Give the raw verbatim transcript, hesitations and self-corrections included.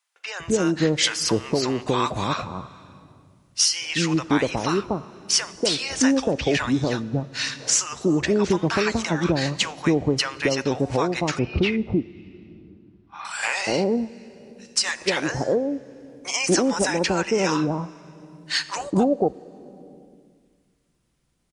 辫子是松松垮垮，稀疏的白发像贴在头皮上一样，似乎这个风大一点就会将这些头发给吹去。哎，建成，你怎么在这里呀？如果